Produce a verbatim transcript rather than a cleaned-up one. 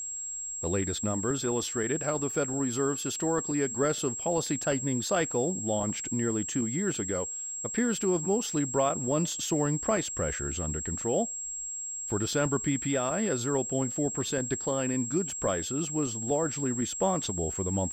The latest numbers illustrated how the Federal Reserve's historically aggressive policy tightening cycle, launched nearly two years ago, appears to have mostly brought once soaring price pressures under control. For December P P I, a zero point four percent decline in goods prices was largely responsible for the monthly